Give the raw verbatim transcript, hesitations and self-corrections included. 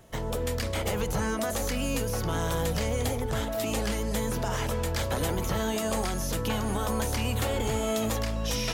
Every time I see you smiling, feeling inspired. Now let me tell you once again what my secret is. Shh.